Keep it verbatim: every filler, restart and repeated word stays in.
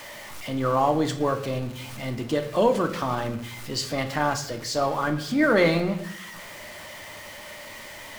and you're always working, and to get overtime is fantastic. So I'm hearing